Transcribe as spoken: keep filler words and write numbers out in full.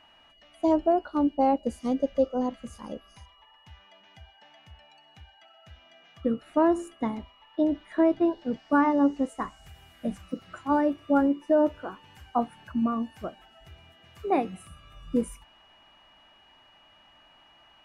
Safer compared to synthetic larvicides. The first step in creating a bilarvicide is to collect one kilogram of common food. Next, discard